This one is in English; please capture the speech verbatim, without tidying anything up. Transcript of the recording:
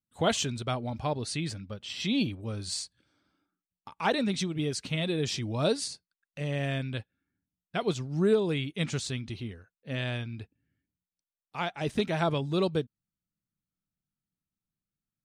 questions about Juan Pablo's season, but she was, I didn't think she would be as candid as she was, and that was really interesting to hear. And I, I think I have a little bit